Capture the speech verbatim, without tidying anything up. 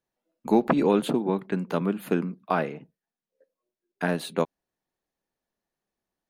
Gopi also worked in Tamil film "I" as Doctor